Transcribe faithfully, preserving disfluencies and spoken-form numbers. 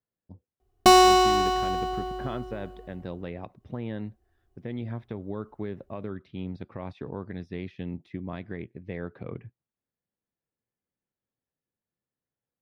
They'll do the kind of the proof of concept and they'll lay out the plan, but then you have to work with other teams across your organization to migrate their code.